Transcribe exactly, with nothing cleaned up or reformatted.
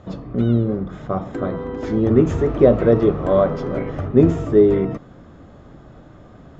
Hum, safadinha. Nem sei que é dread hot, né? Nem sei.